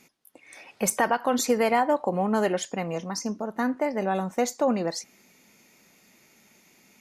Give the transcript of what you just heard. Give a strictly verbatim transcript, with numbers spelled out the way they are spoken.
Estaba considerado como uno de los premios más importantes del baloncesto universitario.